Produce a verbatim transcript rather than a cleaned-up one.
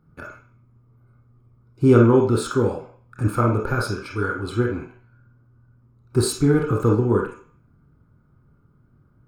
He unrolled the scroll and found the passage where it was written, "The Spirit of the Lord